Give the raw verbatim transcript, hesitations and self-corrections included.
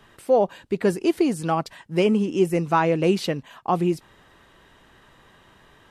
for, because if he's not, then he is in violation of his